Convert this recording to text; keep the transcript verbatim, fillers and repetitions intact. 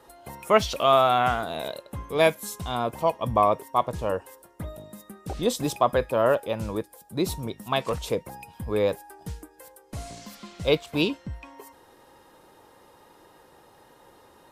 First, uh, let's uh, talk about Puppeteer. Use this Puppeteer and with this mi microchip with H P,